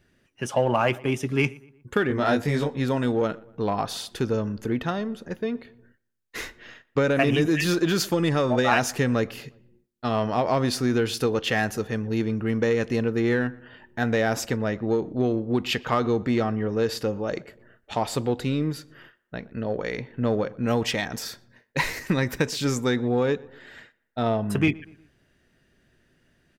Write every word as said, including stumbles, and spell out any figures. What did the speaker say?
his whole life, basically. Pretty much. I think he's he's only what lost to them three times, I think. But I mean, it, it's just it's just funny how they ask him like, um, obviously there's still a chance of him leaving Green Bay at the end of the year, and they ask him like, well, well would Chicago be on your list of like possible teams? Like, no way, no way, no chance. Like, that's just like what. Um, to be